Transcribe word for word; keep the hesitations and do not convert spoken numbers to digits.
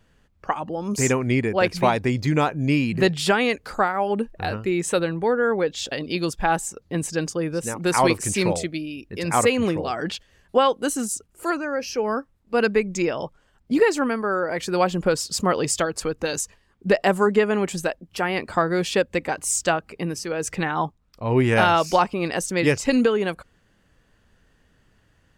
problems. They don't need it. Like That's the, why they do not need the giant crowd uh-huh. at the southern border, which in Eagles Pass, incidentally, this this week seemed to be it's insanely large. Well, this is further ashore, but a big deal. You guys remember, actually, the Washington Post smartly starts with this, the Ever Given, which was that giant cargo ship that got stuck in the Suez Canal. Oh, yes. Uh, blocking an estimated yes. ten billion dollars of